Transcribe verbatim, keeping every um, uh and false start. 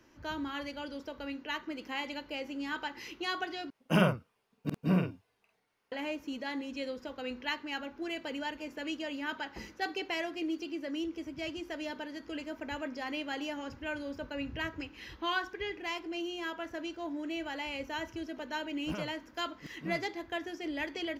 का मार देगा। और दोस्तों कमिंग ट्रैक में दिखाया जाएगा कैसे यहाँ पर यहाँ पर जो है सीधा नीचे दोस्तों कमिंग ट्रैक में यहाँ पर पूरे परिवार के सभी के और यहाँ पर सबके पैरों के नीचे की जमीन खिसक जाएगी। सभी यहाँ पर रजत को लेकर फटाफट जाने वाली है हॉस्पिटल। और दोस्तों कमिंग ट्रैक में हॉस्पिटल ट्रैक में ही यहाँ पर सभी को होने वाला है एहसास कि उसे पता भी नहीं चला कब रजत ठक्कर से उसे लड़ते लड़ते